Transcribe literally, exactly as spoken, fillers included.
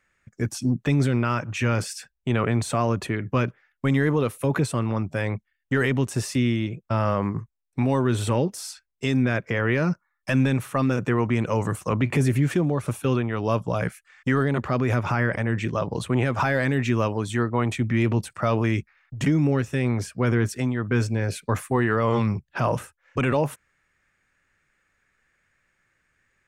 It's things are not just, you know, in solitude, but when you're able to focus on one thing, you're able to see um, more results in that area. And then from that, there will be an overflow, because if you feel more fulfilled in your love life, you're going to probably have higher energy levels. When you have higher energy levels, you're going to be able to probably do more things, whether it's in your business or for your own health. But it all